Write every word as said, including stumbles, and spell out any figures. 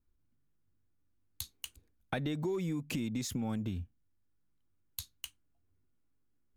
I dey go U K dis monday.